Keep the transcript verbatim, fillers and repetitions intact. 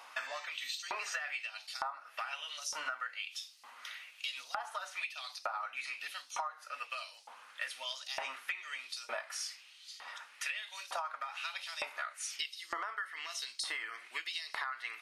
And welcome to string savvy dot com, violin lesson number eight. In the last lesson we talked about using different parts of the bow, as well as adding fingering to the mix. Today we're going to talk about how to count eighth notes. If you remember from lesson two, we began counting